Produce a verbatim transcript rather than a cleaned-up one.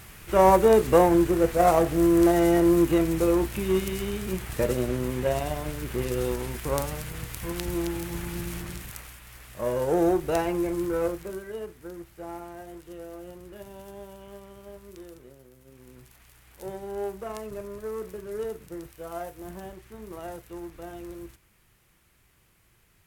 Saw the bones of a thousand men, Kimboki, cutting down till oh, banging road by the riverside, dilling down, dilling. Oh, banging road by the riverside, and a handsome lass, old banging